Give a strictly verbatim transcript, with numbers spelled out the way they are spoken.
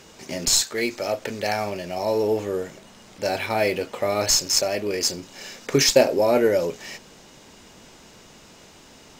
and scrape up and down and all over that hide, across and sideways, and push that water out.